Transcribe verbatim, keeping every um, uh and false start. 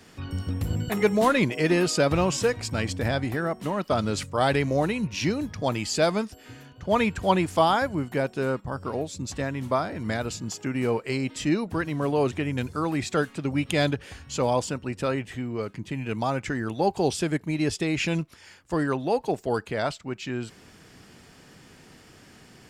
And good morning. It is seven oh six. Nice to have you here up north on this Friday morning, June twenty-seventh, twenty twenty-five. We've got uh, Parker Olson standing by in Madison Studio A two. Brittany Merlot is getting an early start to the weekend, so I'll simply tell you to uh, continue to monitor your local civic media station for your local forecast, which is